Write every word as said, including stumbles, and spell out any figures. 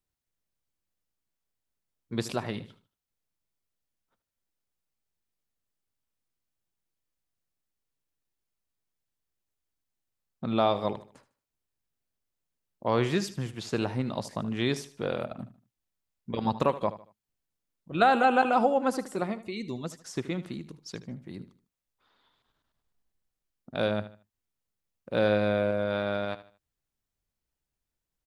بسلحية. لا غلط. هو جيس مش بسلاحين اصلا، جيس ب... بمطرقة. لا لا لا لا، هو ماسك سلاحين في ايده، ماسك سيفين في ايده، سيفين في ايده. آه. آه.